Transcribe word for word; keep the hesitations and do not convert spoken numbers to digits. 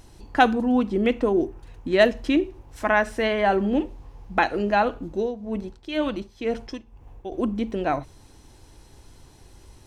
kabaruuji météo yaltin fraseyal mum baɗngal goobuuji keewɗi ceertuɗi o udditngal